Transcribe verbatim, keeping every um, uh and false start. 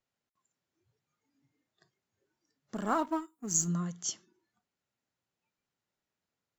право знать